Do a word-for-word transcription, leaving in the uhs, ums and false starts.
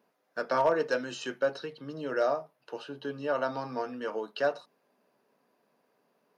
La parole est à Monsieur Patrick Mignola, pour soutenir l'amendement numéro quatre.